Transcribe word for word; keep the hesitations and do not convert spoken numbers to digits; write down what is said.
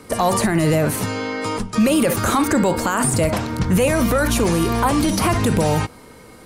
Alternative. Made of comfortable plastic, they're virtually undetectable